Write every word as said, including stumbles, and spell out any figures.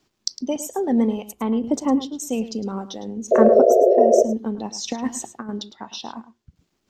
This eliminates any potential safety margins and puts the person under stress and pressure.